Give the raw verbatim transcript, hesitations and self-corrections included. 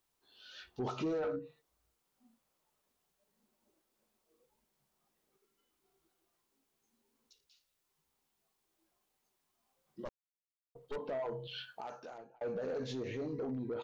Porque total, a, a, a ideia de renda universal